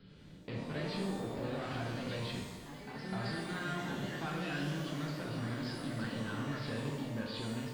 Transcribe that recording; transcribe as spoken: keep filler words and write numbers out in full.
el precio o puede bajar el precio. Hace un par de años unas personas imaginaron hacer inversiones